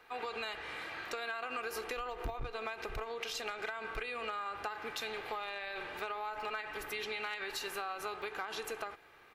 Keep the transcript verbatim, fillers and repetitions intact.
Godine to je naravno rezultiralo pobedom, eto prvo učešće na Grand Prix-u, na takmičenju koje je verovatno najprestižnije i najveće za, za odbojkašice. Tako